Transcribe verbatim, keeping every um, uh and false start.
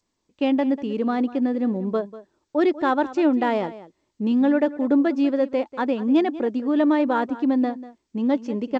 ക്കേണ്ടെന്ന് തീരുമാനിക്കുന്നതിന് മുമ്പ് ഒരു കവർച്ചയുണ്ടായാൽ നിങ്ങളുടെ കുടുംബജീവിതത്തെ അതെങ്ങനെ പ്രതികൂലമായി ബാധിക്കുമെന്ന് നിങ്ങൾ ചിന്തിക്കണം.